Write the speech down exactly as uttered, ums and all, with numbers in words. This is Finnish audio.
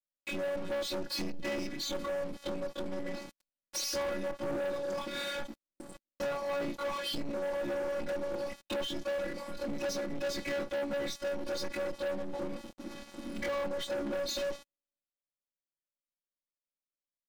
Tilanne senti Davis on rantunnatummin. Saija puolella. Ja aikaa himoa ja antamalla tosi tarinoita. Mitä se, mitä se kertoo meistä ja mitä se kertoo mun kaamostelleessa.